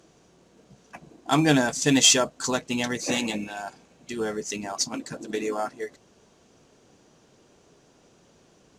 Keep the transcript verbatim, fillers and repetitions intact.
I'm going to finish up collecting everything and uh, do everything else. I'm going to cut the video out here.